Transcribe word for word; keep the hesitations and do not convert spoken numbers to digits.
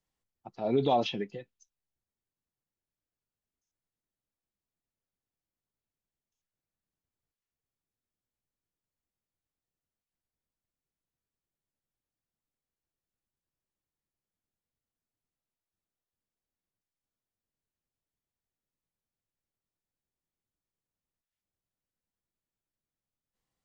هتعرضه على شركات؟